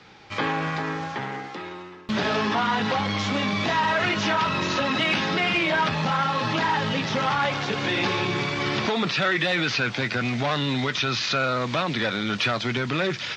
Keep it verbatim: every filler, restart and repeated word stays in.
Fill my box with dairy chops and eat me up, I'll gladly try to be. Former Terry Davis, I think, and one which is uh, bound to get into the charts, we do believe.